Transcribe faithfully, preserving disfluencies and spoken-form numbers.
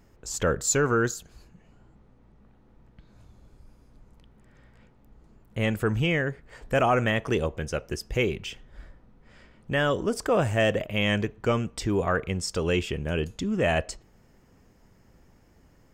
start servers. And from here, that automatically opens up this page. Now let's go ahead and come to our installation. Now to do that,